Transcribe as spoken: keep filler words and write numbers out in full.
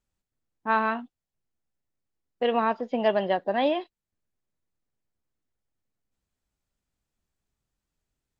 हाँ हाँ। फिर वहां से सिंगर बन जाता ना ये।